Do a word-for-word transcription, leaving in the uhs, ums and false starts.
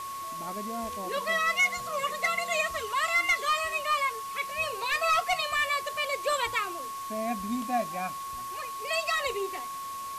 भाग जाओ तो लोग आगे तो रोड जाने तो ये तो मारे हमने गाले नहीं गाले हटनी मानो कि नहीं मानो तो पहले जो बता मुझे से भीतर क्या नहीं जाने भीतर